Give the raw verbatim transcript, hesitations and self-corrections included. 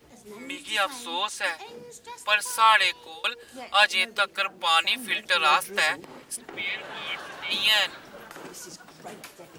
मिगी अफसोस है पर साढ़े कोल अजें तक्कर पानी फिल्टर आस्तै स्पेयर पार्ट्स नेईं हैन।